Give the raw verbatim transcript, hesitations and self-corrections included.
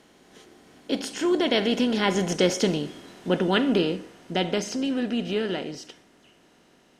It's true that everything has its destiny, but one day that destiny will be realized.